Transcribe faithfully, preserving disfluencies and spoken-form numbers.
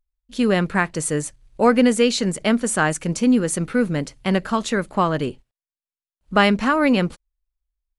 Q M practices, organizations emphasize continuous improvement and a culture of quality. By empowering employees